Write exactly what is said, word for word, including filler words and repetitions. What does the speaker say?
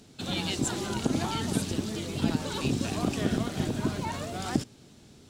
It's instant feedback.